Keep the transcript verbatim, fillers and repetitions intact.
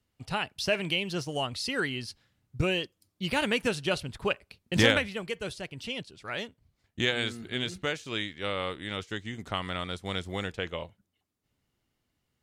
time. Seven games is a long series, but you got to make those adjustments quick. And yeah. sometimes you don't get those second chances, right? Yeah, and, mm-hmm. and especially, uh, you know, Strick, you can comment on this, when it's winner take all.